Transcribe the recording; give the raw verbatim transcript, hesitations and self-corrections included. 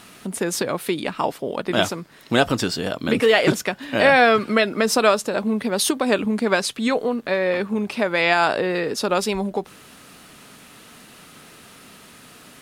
prinsesse og fe og havfru, og det er ja, ligesom... hun er prinsesse her. Men... hvilket jeg elsker. ja. øh, men, men så er det også det, at hun kan være superhelt, hun kan være spion, øh, hun kan være... Øh, så er der også en, hvor hun går